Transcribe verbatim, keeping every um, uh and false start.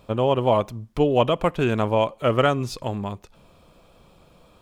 då det var att båda partierna var överens om att